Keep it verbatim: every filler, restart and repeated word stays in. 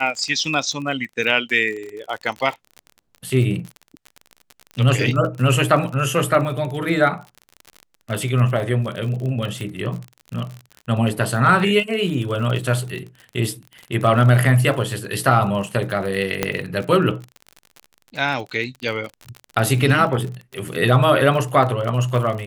sí es una zona literal de acampar. Sí. No, okay. no, no, eso está, no eso está muy concurrida, así que nos pareció un, un buen sitio. No, no molestas a nadie y bueno, estás, es, y para una emergencia pues es, estábamos cerca de, del pueblo. Ah, ok, ya veo. Así que nada, pues éramos, éramos cuatro, éramos cuatro amigos.